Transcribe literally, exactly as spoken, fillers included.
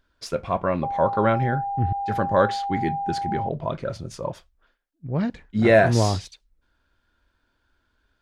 that pop around the park around here. Mm-hmm. Different parks. We could. This could be a whole podcast in itself. What? Yes. I'm lost.